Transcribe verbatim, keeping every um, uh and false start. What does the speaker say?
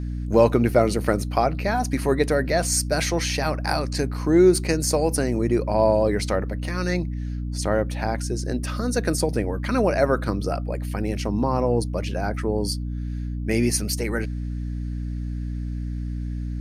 Welcome to Founders and Friends podcast. Before we get to our guests, special shout out to Cruise Consulting. We do all your startup accounting, startup taxes, and tons of consulting work, kind of whatever comes up, like financial models, budget actuals, maybe some state registration.